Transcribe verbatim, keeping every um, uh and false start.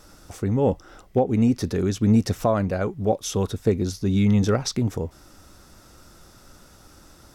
offering more. What we need to do is we need to find out what sort of figures the unions are asking for.